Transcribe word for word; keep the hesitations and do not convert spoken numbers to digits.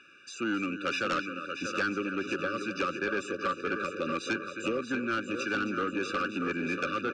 Suyunun taşarak İskenderun'daki bazı cadde ve sokakları kaplaması, zor günler geçiren bölge sakinlerini daha da